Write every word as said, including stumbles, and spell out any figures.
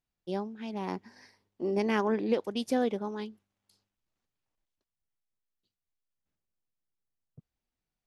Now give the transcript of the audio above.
không, hay là thế nào, có- liệu có đi chơi được không anh?